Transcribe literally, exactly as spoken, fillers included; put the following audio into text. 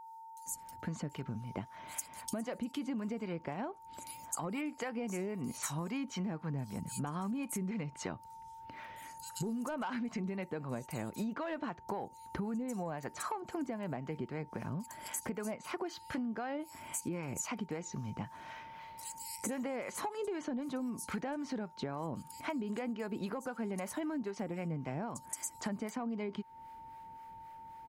분석해봅니다. 먼저 빅퀴즈 문제 드릴까요? 어릴 적에는 설이 지나고 나면 마음이 든든했죠. 몸과 마음이 든든했던 것 같아요. 이걸 받고 돈을 모아서 처음 통장을 만들기도 했고요. 그동안 사고 싶은 걸 예 사기도 했습니다. 그런데 성인이 돼서는 좀 부담스럽죠. 한 민간 기업이 이것과 관련해 설문조사를 했는데요. 전체 성인을 기...